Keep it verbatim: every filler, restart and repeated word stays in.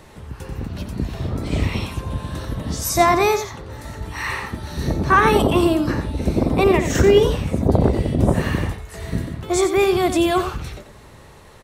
Set it. High aim in a tree. It's a big deal.